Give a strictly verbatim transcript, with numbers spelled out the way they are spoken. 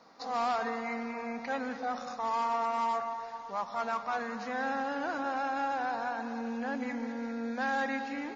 صالح كالفخار وخلق الجان من مارج